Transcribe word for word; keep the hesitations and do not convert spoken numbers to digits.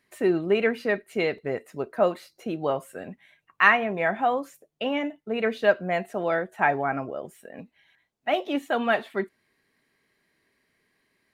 to Leadership Tidbits with Coach T. Wilson. I am your host and leadership mentor, Tywana Wilson. Thank you so much for